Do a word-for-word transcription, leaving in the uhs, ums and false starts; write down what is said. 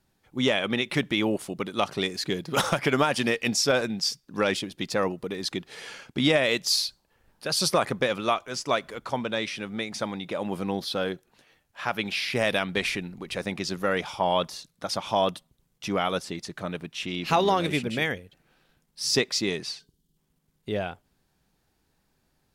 Well, yeah, I mean, it could be awful, but it, luckily it's good. I can imagine it in certain relationships be terrible, but it is good. But yeah, it's that's just like a bit of luck. It's like a combination of meeting someone you get on with and also having shared ambition, which I think is a very hard, that's a hard duality to kind of achieve. How long have you been married? Six years. Yeah.